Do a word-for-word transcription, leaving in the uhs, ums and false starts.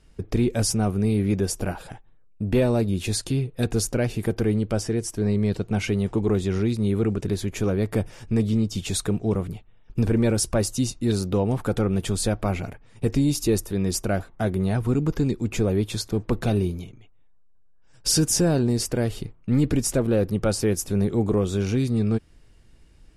Три основные вида страха. Биологические – это страхи, которые непосредственно имеют отношение к угрозе жизни и выработались у человека на генетическом уровне. Например, спастись из дома, в котором начался пожар. Это естественный страх огня, выработанный у человечества поколениями. Социальные страхи не представляют непосредственной угрозы жизни, но